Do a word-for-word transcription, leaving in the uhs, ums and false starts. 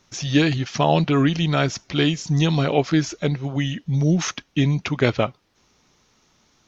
year he found a really nice place near my office and we moved in together.